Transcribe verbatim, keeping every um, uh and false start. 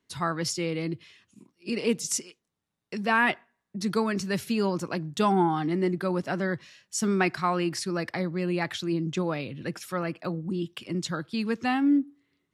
harvested. And it, it's that to go into the field at like dawn and then go with other, some of my colleagues who like, I really actually enjoyed like for like a week in Turkey with them.